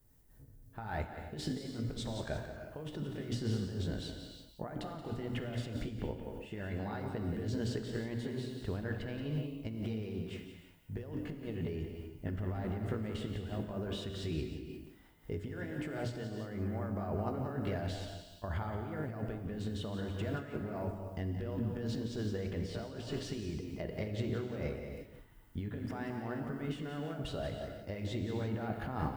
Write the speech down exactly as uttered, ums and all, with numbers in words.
Hi, this is David Pasolka, host of The Faces of Business, where I talk with interesting people, sharing life and business experiences to entertain, engage, build community, and provide information to help others succeed. If you're interested in learning more about one of our guests or how we are helping business owners generate wealth and build businesses they can sell or succeed at Exit Your Way, you can find more information on our website, exit your way dot com.